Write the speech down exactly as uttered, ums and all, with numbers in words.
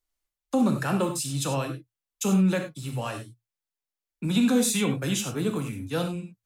都能揀到自在，盡力而為。唔應該使用比賽嘅一個原因